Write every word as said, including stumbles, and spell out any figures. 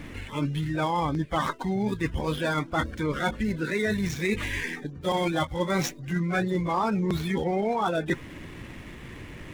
Un bilan à mi-parcours des projets à impact rapide réalisés dans la province du Maniema. Nous irons à la découverte